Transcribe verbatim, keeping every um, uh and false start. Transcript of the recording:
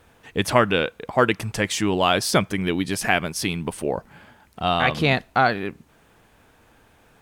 it's hard to hard to contextualize something that we just haven't seen before. Um, I can't. I,